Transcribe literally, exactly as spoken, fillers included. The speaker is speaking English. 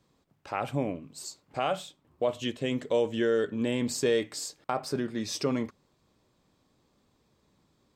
Pat Holmes. Pat, what did you think of your namesake's absolutely stunning